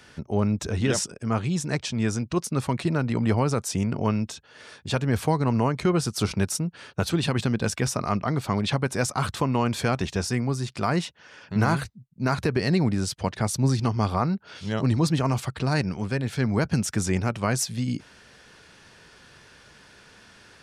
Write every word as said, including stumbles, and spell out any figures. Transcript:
Und hier ja. ist immer Riesen-Action. Hier sind Dutzende von Kindern, die um die Häuser ziehen. Und ich hatte mir vorgenommen, neun Kürbisse zu schnitzen. Natürlich habe ich damit erst gestern Abend angefangen. Und ich habe jetzt erst acht von neun fertig. Deswegen muss ich gleich mhm. nach, nach der Beendigung dieses Podcasts, muss ich noch mal ran. Ja. Und ich muss mich auch noch verkleiden. Und wer den Film Weapons gesehen hat, weiß, wie...